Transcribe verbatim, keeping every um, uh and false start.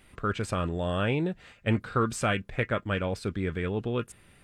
purchase online, and curbside pickup might also be available. It's